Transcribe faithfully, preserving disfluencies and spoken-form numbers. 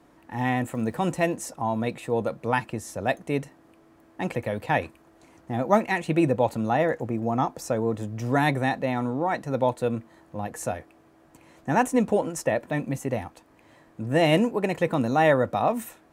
And from the contents, I'll make sure that black is selected and click OK. Now it won't actually be the bottom layer, it will be one up, so we'll just drag that down right to the bottom like so. Now that's an important step, don't miss it out. Then we're going to click on the layer above